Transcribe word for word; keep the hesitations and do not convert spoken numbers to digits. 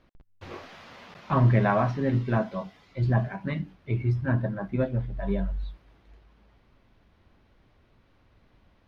Aunque la base del plato es la carne, existen alternativas vegetarianas.